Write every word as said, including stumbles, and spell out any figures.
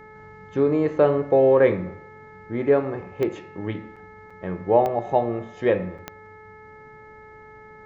Junie Sng Poh Leng, William H. Read and Wong Hong Suen.